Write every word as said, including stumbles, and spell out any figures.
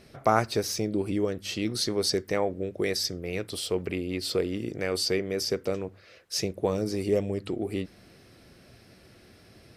parte assim do Rio Antigo, se você tem algum conhecimento sobre isso aí, né? Eu sei mesmo você estando cinco anos e Rio é muito o Rio